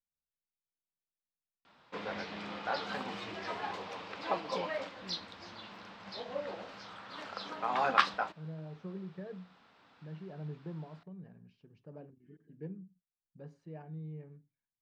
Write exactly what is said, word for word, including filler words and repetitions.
약간 따뜻한 김치 청국. 아 맛있다. انا شغلي كاد ماشي، انا مش بيم اصلا، يعني مش مش تبع البيم، بس يعني